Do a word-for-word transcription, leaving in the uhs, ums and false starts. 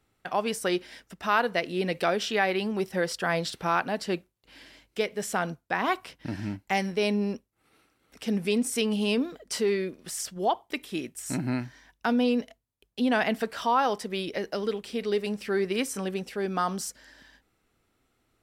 Obviously, for part of that year, negotiating with her estranged partner to get the son back mm-hmm. and then convincing him to swap the kids. Mm-hmm. I mean, you know, and for Kyle to be a, a little kid living through this and living through mum's